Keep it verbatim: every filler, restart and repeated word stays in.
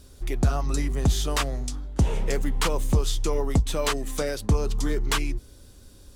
I'm leaving soon. Every puff a story told. Fast buds grip me.